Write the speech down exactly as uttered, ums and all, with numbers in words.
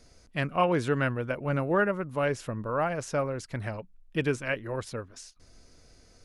And always remember that when a word of advice from Bariah Sellers can help, it is at your service.